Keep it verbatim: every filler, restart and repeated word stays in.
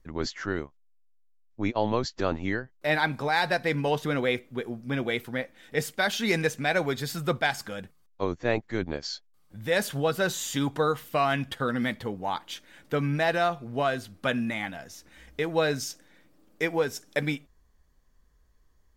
It was true. We almost done here? And I'm glad that they most went away, went away from it, especially in this meta, which this is the best good. Oh, thank goodness. This was a super fun tournament to watch. The meta was bananas. It was, it was, I mean,